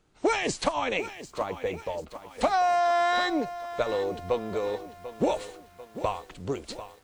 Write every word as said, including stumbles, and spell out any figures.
Where's Tiny? cried Big Bob. Fang! bellowed Bungo. Woof! barked Brute.